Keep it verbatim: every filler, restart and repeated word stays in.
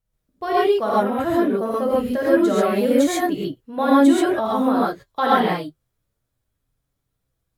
ପରି କର୍ମଠ ଲୋକଙ୍କ ଭିତରୁ ଜଣେ ହେଉଛନ୍ତି ମଞ୍ଜୁର ଅହମଦ ଅଲାଇ।